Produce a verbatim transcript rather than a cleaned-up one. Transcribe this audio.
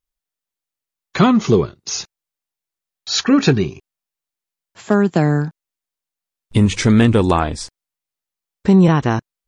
Confluence. Scrutiny. Further. Instrumentalize. Piñata.